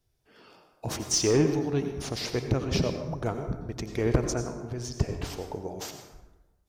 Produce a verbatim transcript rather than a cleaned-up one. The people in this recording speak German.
Offiziell wurde ihm verschwenderischer Umgang mit den Geldern seiner Universität vorgeworfen.